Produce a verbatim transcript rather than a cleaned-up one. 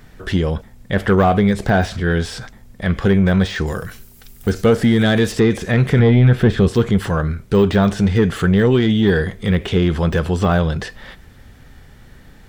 Peel after robbing its passengers and putting them ashore. With both the United States and Canadian officials looking for him, Bill Johnson hid for nearly a year in a cave on Devil's Island.